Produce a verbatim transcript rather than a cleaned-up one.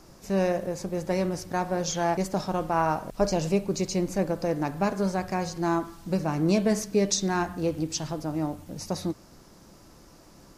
Sobie zdajemy sprawę, że jest to choroba, chociaż wieku dziecięcego, to jednak bardzo zakaźna, bywa niebezpieczna, jedni przechodzą ją stosunkowo